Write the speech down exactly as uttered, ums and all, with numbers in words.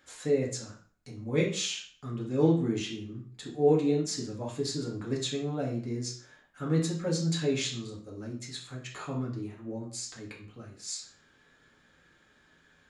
theatre, in which, under the old regime, to audiences of officers and glittering ladies, amateur presentations of the latest French comedy had once taken place.